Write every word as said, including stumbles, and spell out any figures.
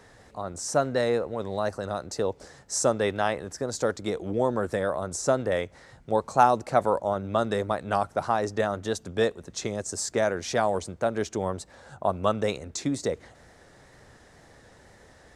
on Sunday, more than likely not until Sunday night, and it's going to start to get warmer there on Sunday. More cloud cover on Monday might knock the highs down just a bit, with a chance of scattered showers and thunderstorms on Monday and Tuesday.